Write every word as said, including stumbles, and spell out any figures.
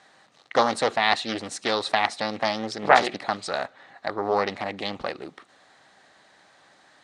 going so fast, you're using skills faster and things, and right. it just becomes a, a rewarding kind of gameplay loop.